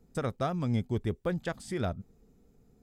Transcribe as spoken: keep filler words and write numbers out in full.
serta mengikuti pencak silat.